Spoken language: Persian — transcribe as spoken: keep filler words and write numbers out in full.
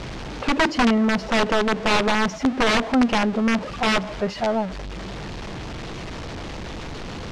تو که چنین مستجاب دعوا هستی دعا کن گندمت آرد بشود.